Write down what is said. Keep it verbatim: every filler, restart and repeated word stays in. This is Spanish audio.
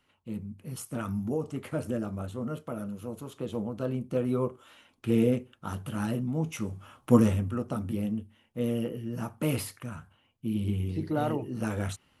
eh, estrambóticas del Amazonas para nosotros que somos del interior, que atraen mucho. Por ejemplo, también eh, la pesca y Sí, eh, claro. la gastronomía.